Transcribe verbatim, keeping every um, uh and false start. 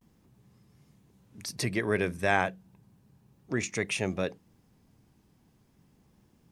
to get rid of that restriction, but